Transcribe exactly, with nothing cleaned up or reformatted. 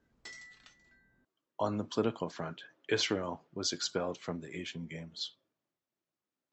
On the political front, Israel was expelled from the Asian Games.